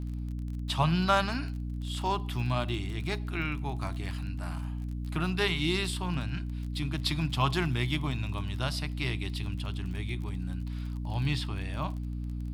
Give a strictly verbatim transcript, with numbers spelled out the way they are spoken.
전나는 소 두 마리에게 끌고 가게 한다. 그런데 이 소는 지금, 지금 젖을 먹이고 있는 겁니다. 새끼에게 지금 젖을 먹이고 있는 어미소예요.